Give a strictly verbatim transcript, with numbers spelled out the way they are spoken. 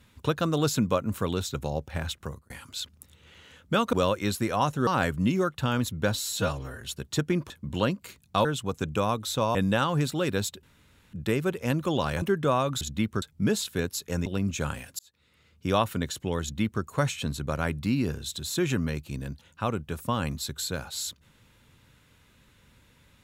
Click on the Listen button for a list of all past programs. Malcolm Gladwell is the author of five New York Times bestsellers, The Tipping Point, Blink, Hours, What the Dog Saw, and now his latest, David and Goliath, Underdogs, Deeper, Misfits, and the Healing Giants. He often explores deeper questions about ideas, decision-making, and how to define success.